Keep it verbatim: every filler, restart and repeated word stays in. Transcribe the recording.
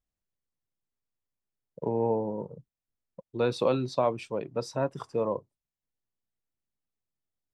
اوه، والله سؤال صعب شوية بس هات اختيارات.